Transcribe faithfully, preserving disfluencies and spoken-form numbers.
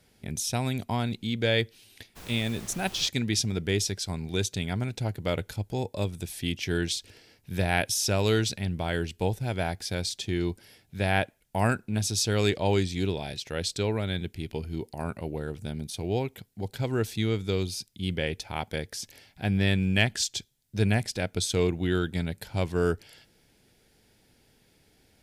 and selling on eBay. And it's not just going to be some of the basics on listing. I'm going to talk about a couple of the features that sellers and buyers both have access to that aren't necessarily always utilized, or I still run into people who aren't aware of them. And so we'll we'll cover a few of those eBay topics. And then next the next episode, we're going to cover